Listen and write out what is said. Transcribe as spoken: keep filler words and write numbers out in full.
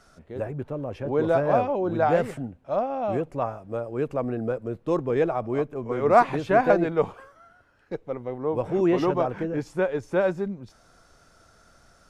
لعيب يطلع شهاده وفاه والدفن اه ويطلع ويطلع من الم... من التربه يلعب ويت... ويروح شهد اللي هو واخوه يشهد على كده. استاذن